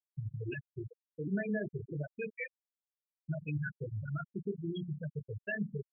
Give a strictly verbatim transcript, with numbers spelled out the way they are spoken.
It may notice that nothing happens, and that's because we need to set up a sentence